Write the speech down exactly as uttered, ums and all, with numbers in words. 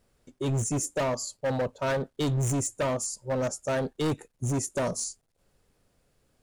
Existence. One more time. Existence. One last time. Existence.